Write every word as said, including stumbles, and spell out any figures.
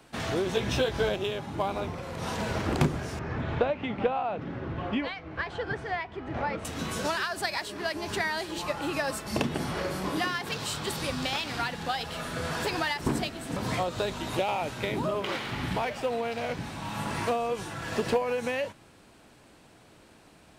Losing trick right here, finally. Thank you, God. You. I, I should listen to that kid's advice. When I was like, I should be like Nick Charlie, he, go, he goes, no, I think you should just be a man and ride a bike. I think I might have to take his. Oh, thank you, God. Game's Woo. over. Mike's the winner of the tournament.